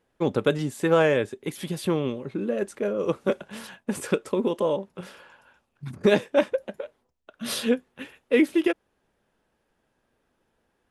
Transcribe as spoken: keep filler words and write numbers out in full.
On t'a pas dit, c'est vrai, c'est explication, let's go! Trop content! Explication!